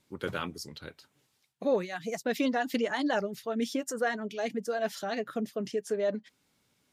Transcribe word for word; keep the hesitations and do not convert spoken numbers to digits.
guter Darmgesundheit. Oh ja, erstmal vielen Dank für die Einladung. Ich freue mich, hier zu sein und gleich mit so einer Frage konfrontiert zu werden.